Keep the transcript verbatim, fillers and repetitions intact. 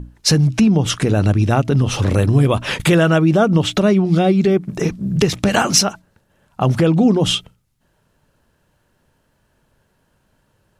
Sentimos que la Navidad nos renueva, que la Navidad nos trae un aire de, de esperanza, aunque algunos